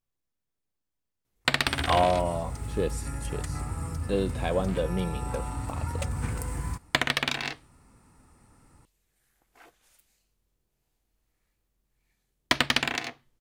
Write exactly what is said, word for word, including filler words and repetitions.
哦，确实确实，这是台湾的命名的法则。